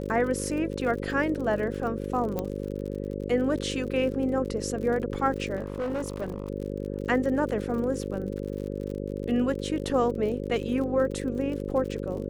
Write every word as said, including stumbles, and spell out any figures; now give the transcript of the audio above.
I received your kind letter from Falmouth, in which you gave me notice of your departure from Lisbon, and another from Lisbon, in which you told me that you were to leave Portugal